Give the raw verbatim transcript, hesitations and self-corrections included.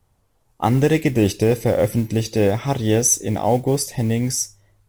Andere Gedichte veröffentlichte Harries in August Hennings